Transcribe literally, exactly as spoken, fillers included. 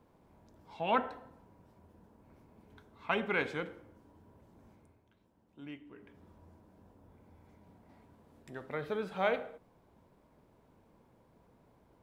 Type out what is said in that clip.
hot, high pressure, liquid. Your pressure is high,